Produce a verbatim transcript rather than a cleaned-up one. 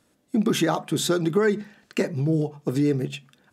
You can push it up to a certain degree to get more of the image.